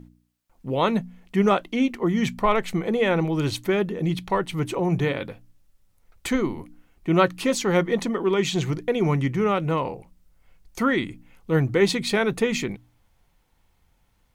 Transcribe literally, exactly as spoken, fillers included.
One, do not eat or use products from any animal that is fed and eats parts of its own dead. Two, do not kiss or have intimate relations with anyone you do not know. Three, learn basic sanitation.